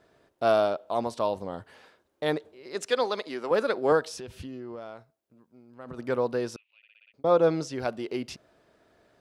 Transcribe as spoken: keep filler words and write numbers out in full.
Uh, almost all of them are. And it's going to limit you. The way that it works, if you uh, remember the good old days of modems, you had the A T